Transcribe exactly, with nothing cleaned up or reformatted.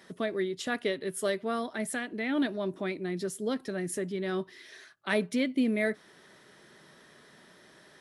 the point where you check it, it's like, well, I sat down at one point and I just looked and I said, you know, I did the American